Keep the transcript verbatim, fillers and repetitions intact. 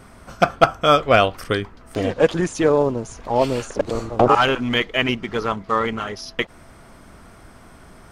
Well, three, four. At least you're honest. Honest. I, don't know. I didn't make any because I'm very nice.